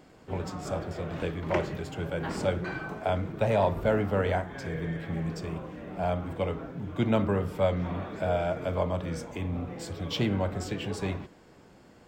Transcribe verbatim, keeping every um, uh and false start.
Quality in South West London, they've invited us to events, so um, they are very, very active in the community. Um, we've got a good number of um, uh, of Ahmadis in sort of Cheam, in my constituency.